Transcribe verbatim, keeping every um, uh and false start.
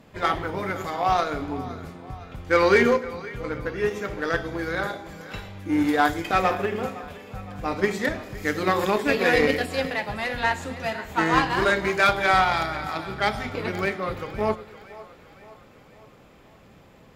Las mejores fabadas del mundo. Te lo digo por experiencia, porque la he comido ya. Y aquí está la prima, Patricia, que tú la conoces. Yo la invito siempre a comer la super fabada. Tú la invitaste a, a tu casa y comimos ahí con tu esposo.